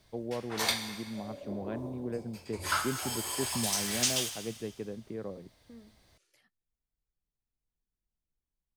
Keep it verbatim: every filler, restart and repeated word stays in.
يتصور ولازم نجيب ما اعرفش مغني ولازم ت... يمشي بطقوس معينة وحاجات زي كده، انت ايه رأيك؟ مم.